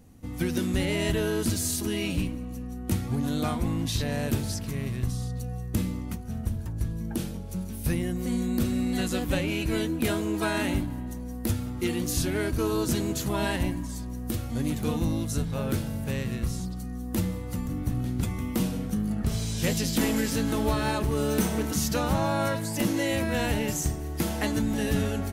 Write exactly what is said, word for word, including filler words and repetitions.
Through the meadows asleep, when the long shadows kissed, thin as a vagrant young vine, it encircles and twines, and it holds the heart fast. Catches dreamers in the wildwood with the stars in their eyes and the moon